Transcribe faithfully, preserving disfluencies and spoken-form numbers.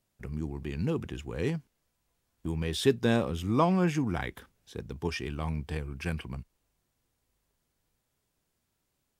You will be in nobody's way. You may sit there as long as you like, said the bushy, long-tailed gentleman.